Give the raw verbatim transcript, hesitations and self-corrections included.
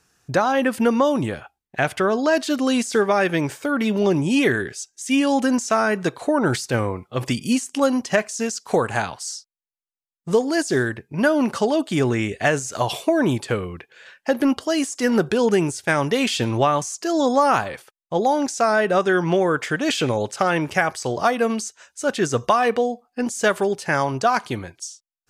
died of pneumonia after allegedly surviving thirty-one years sealed inside the cornerstone of the Eastland, Texas courthouse. The lizard, known colloquially as a horny toad, had been placed in the building's foundation while still alive, alongside other more traditional time capsule items such as a Bible and several town documents.